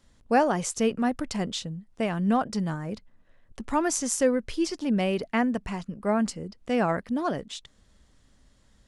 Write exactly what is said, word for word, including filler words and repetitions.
Well, I state my pretension, they are not denied. The promises so repeatedly made and the patent granted, they are acknowledged.